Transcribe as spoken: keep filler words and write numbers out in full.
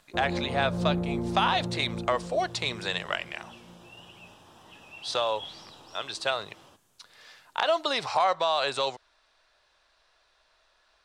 actually have fucking five teams or four teams in it right now. So, I'm just telling you. I don't believe Harbaugh is over.